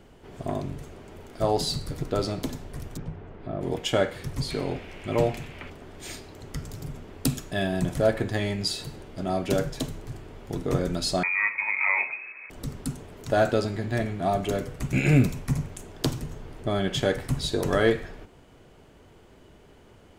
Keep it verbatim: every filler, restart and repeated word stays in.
Um, else, if it doesn't, uh, we'll check seal middle. And if that contains an object, we'll go ahead and assign. If that doesn't contain an object, going to check seal right.